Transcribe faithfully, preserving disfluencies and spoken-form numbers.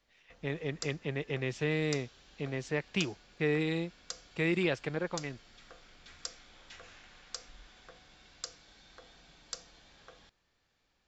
en, en, en, en en ese, en ese activo. ¿Qué, qué dirías? ¿Qué me recomiendas?